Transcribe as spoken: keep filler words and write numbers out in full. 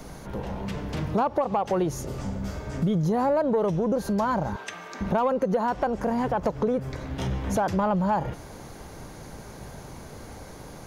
Lapor Pak Polisi, di Jalan Borobudur Semarang rawan kejahatan kreak atau klit saat malam hari.